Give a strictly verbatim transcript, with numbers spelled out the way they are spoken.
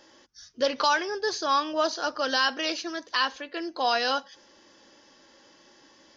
The recording of the song was a collaboration with African Choir.